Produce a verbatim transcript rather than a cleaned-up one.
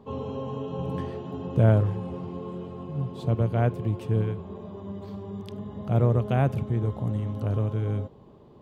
در شب قدری که قرار قدر پیدا کنیم، قرار